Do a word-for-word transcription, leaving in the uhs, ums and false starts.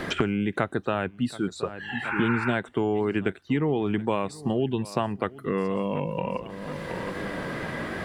что ли, или как это описывается. Я не знаю, кто редактировал, либо Сноуден сам так э,